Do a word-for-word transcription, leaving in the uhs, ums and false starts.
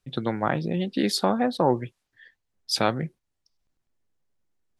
e tudo mais, e a gente só resolve, sabe?